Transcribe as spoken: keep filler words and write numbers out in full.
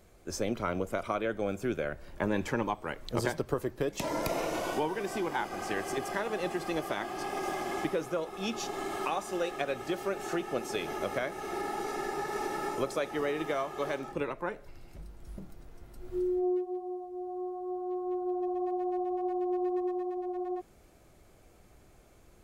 the same time with that hot air going through there, and then turn them upright. Is okay? this the perfect pitch? Well, we're going to see what happens here. It's, it's kind of an interesting effect because they'll each oscillate at a different frequency, okay? Looks like you're ready to go. Go ahead and put it upright.